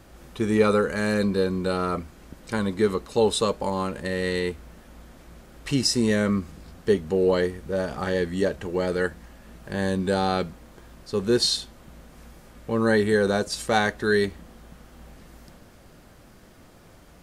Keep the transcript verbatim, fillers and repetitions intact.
to the other end and uh, kind of give a close-up on a P C M big boy that I have yet to weather. And uh, so this one right here, that's factory.